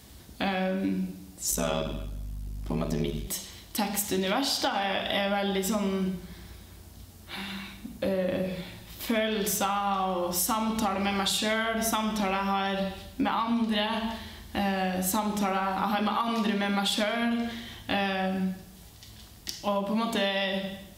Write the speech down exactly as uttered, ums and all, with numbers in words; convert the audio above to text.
Um, så på en måte mitt tekstunivers da er, er veldig sånn uh, følelser og samtaler med meg selv, samtaler jeg har med andre, uh, samtaler jeg har med andre med meg selv, uh, og på en måte